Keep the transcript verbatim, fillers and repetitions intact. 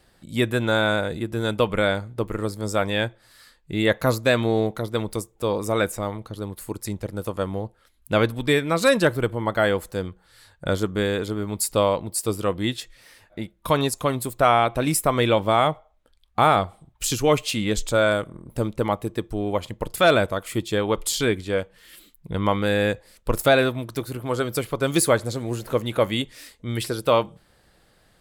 jedyne, jedyne dobre, dobre rozwiązanie. I ja każdemu, każdemu to, to zalecam, każdemu twórcy internetowemu. Nawet buduję narzędzia, które pomagają w tym, żeby, żeby móc to, móc to zrobić. I koniec końców ta, ta lista mailowa, a w przyszłości jeszcze te, tematy typu właśnie portfele, tak, w świecie web trzy, gdzie mamy portfele, do których możemy coś potem wysłać naszemu użytkownikowi. Myślę, że to